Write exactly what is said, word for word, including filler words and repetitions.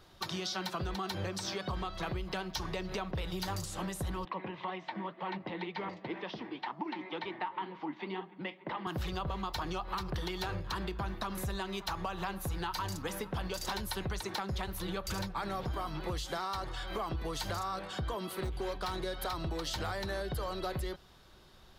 From the man, them straight come a Clarendon through them damn belly long. So me send out couple voice note on Telegram. If you shoot it a bullet, you get a handful finiam. Make come and fling a bomb up on your ankle land. And the pantam so long it a balance in a hand. Rest it on your tonsil, press it and cancel your plan. And up ram push dog, ram push dog. Come for the coke and get ambush. Lionel Town got it.